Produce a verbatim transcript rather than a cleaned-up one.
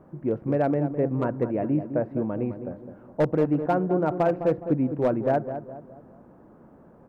principios meramente materialistas y humanistas, o predicando una falsa espiritualidad